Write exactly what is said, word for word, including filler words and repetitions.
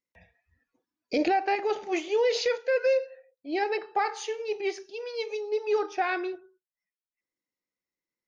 I dlatego spóźniłeś się wtedy? Janek patrzył niebieskimi, niewinnymi oczami.